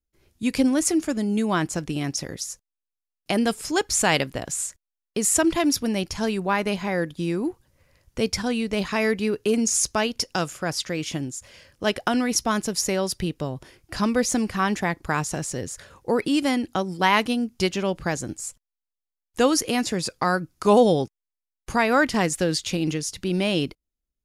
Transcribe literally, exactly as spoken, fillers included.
You can listen for the nuance of the answers. And the flip side of this is sometimes when they tell you why they hired you, they tell you they hired you in spite of frustrations, like unresponsive salespeople, cumbersome contract processes, or even a lagging digital presence. Those answers are gold. Prioritize those changes to be made.